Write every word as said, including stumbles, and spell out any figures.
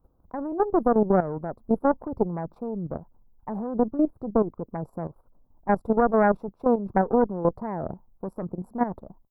I remember very well that before quitting my chamber, I held a brief debate with myself as to whether I should change my ordinary attire for something smarter.